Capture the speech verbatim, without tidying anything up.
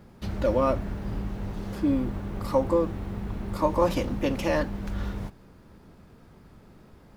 แต่ว่าคือเขาก็เขาก็เห็นเป็นแค่